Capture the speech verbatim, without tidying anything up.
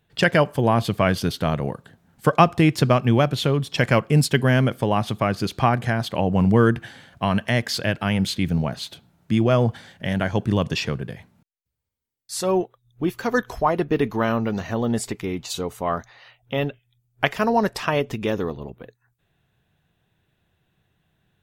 Check out philosophize this dot org. For updates about new episodes, check out Instagram at Philosophize This Podcast, all one word, on X at I am Stephen West. Be well, and I hope you love the show today. So, we've covered quite a bit of ground on the Hellenistic age so far, and I kind of want to tie it together a little bit.